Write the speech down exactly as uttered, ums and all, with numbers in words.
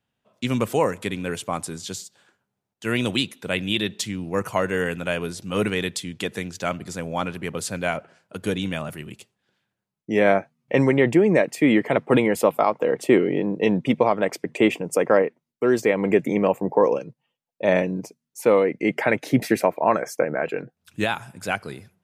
even before getting the responses, just during the week, that I needed to work harder and that I was motivated to get things done because I wanted to be able to send out a good email every week. Yeah. And when you're doing that too, you're kind of putting yourself out there too. And, and people have an expectation. It's like, all right, Thursday, I'm going to get the email from Courtland. And so it, it kind of keeps yourself honest, I imagine. Yeah, exactly.